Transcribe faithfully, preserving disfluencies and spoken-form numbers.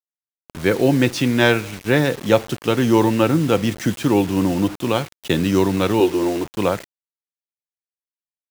ve o metinlere yaptıkları yorumların da bir kültür olduğunu unuttular. Kendi yorumları olduğunu unuttular.